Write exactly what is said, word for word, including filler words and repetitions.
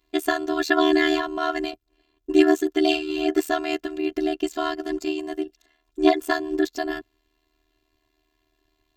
സന്തോഷവാനായ അമ്മാവനെ ദിവസത്തിലെ ഏത് സമയത്തും വീട്ടിലേക്ക് സ്വാഗതം ചെയ്യുന്നതിൽ ഞാൻ സന്തുഷ്ടനാണ്.